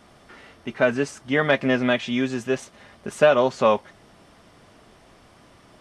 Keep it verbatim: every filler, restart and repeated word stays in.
because this gear mechanism actually uses this to settle. So